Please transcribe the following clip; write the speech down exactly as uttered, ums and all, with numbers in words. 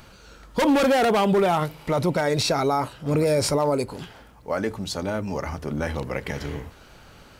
ko morgue yɛrɛ b'an bolo yan plateau kan inchallah morgue assalamu alaikum wa alaikum salam wa rahmatullahi wa barakatuh